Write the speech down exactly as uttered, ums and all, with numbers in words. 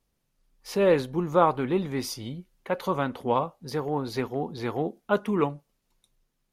seize boulevard de l'Helvétie, quatre-vingt-trois, zéro zéro zéro à Toulon